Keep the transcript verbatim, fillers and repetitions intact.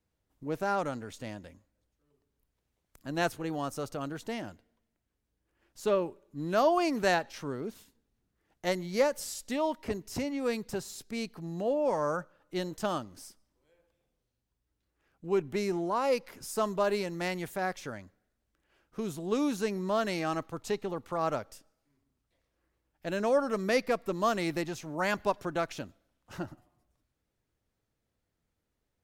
without understanding. And that's what he wants us to understand. So, knowing that truth, and yet still continuing to speak more in tongues, would be like somebody in manufacturing who's losing money on a particular product. And in order to make up the money, they just ramp up production.